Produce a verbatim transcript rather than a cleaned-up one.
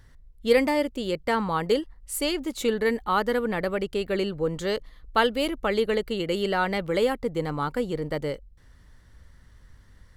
இரண்டாயிரத்தி எட்டாம் ஆண்டில், சேவ் தி சில்ட்ரன் ஆதரவு நடவடிக்கைகளில் ஒன்று பல்வேறு பள்ளிகளுக்கு இடையிலான விளையாட்டு தினமாக இருந்தது.